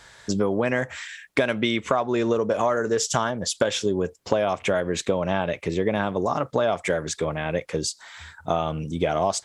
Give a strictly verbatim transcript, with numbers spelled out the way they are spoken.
winner. Going to be probably a little bit harder this time, especially with playoff drivers going at it, because you're going to have a lot of playoff drivers going at it because um, you got Austin